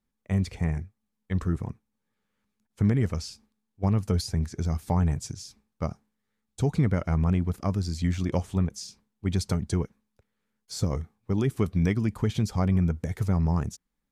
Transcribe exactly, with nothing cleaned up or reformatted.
and can improve on. For many of us, one of those things is our finances, but talking about our money with others is usually off limits. We just don't do it. So we're left with niggly questions hiding in the back of our minds.